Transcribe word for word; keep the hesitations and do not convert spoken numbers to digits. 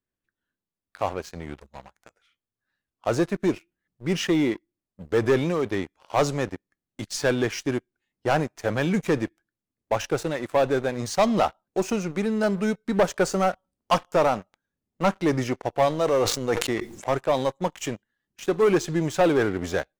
kahvesini yudumlamaktadır. Hazreti Pir bir şeyi bedelini ödeyip, hazmedip, içselleştirip, yani temellük edip başkasına ifade eden insanla o sözü birinden duyup bir başkasına aktaran, nakledici papağanlar arasındaki farkı anlatmak için işte böylesi bir misal verir bize.